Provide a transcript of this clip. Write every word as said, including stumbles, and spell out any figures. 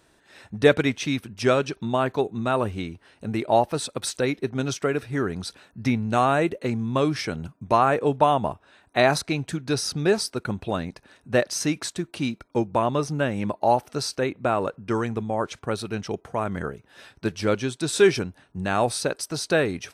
Deputy Chief Judge Michael Malahi, in the Office of State Administrative Hearings, denied a motion by Obama asking to dismiss the complaint that seeks to keep Obama's name off the state ballot during the March presidential primary. The judge's decision now sets the stage